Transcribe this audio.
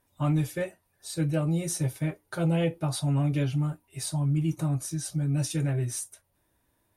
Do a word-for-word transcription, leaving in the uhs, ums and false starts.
En effet, ce dernier s'est fait connaître par son engagement et son militantisme nationaliste.